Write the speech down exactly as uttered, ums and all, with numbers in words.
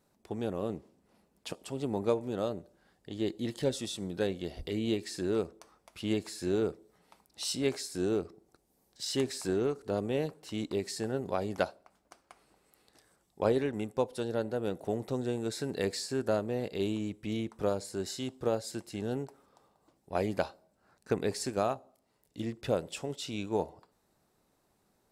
보면은 총칙 뭔가 보면은 이게 이렇게 할 수 있습니다. 이게 에이엑스, 비엑스, 씨엑스, 씨엑스, 그 다음에 디엑스는 y다. y를 민법전이라 한다면 공통적인 것은 x 다음에 a, b 플러스 c 플러스 d는 y다. 그럼 x가 일 편 총칙이고